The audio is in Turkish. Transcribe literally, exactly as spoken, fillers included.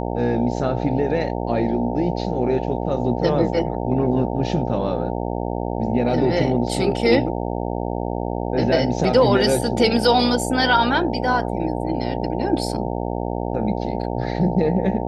e, misafirlere ayrıldığı için oraya çok fazla oturamazdık. Tabii. Bunu unutmuşum tamamen. Biz genelde oturma Evet. odasında Çünkü otururduk. Özel evet, bir de misafirlere orası temiz açılırdı. olmasına rağmen bir daha temizlenirdi biliyor musun? Tabii ki.